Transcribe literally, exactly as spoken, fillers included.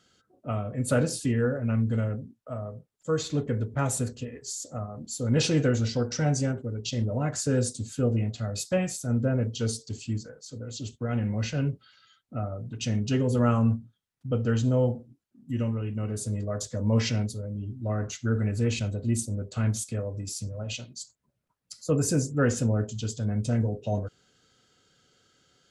uh, inside a sphere, and I'm going to uh, first look at the passive case. Um, so initially there's a short transient where the chain relaxes to fill the entire space, and then it just diffuses. So there's just Brownian motion. Uh, the chain jiggles around, but there's no, you don't really notice any large scale motions or any large reorganizations, at least in the time scale of these simulations. So this is very similar to just an entangled polymer.